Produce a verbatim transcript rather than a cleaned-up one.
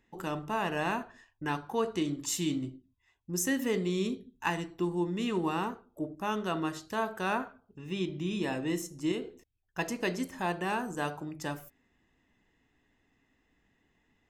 Kampala na kote nchini. Museveni alituhumiwa kupanga mashtaka dhidi ya Besigye katika jitihada za kumchafua